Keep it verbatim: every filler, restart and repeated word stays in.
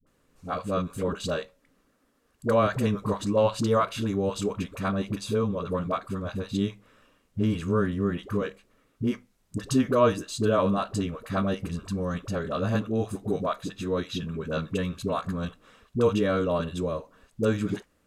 out of um, Florida State. Guy I came across last year actually whilst watching Cam Akers' film, like the running back from F S U. He's really, really quick. He, the two guys that stood out on that team were Cam Akers and Tamorrion Terry. Like, they had an awful quarterback situation with um, James Blackman, dodgy O-line as well. Those were the